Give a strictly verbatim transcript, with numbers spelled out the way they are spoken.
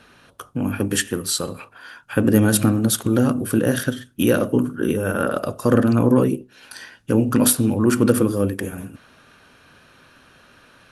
ما بحبش كده الصراحة. بحب دايما اسمع من الناس كلها، وفي الاخر يا اقول يا اقرر ان انا اقول رأيي، يا ممكن اصلا ما اقولوش، وده في الغالب يعني.